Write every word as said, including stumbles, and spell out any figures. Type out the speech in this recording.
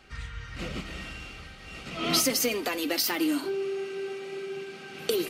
sesenta aniversario. El